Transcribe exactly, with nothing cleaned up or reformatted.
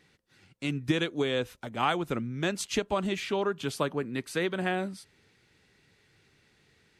and did it with a guy with an immense chip on his shoulder, just like what Nick Saban has.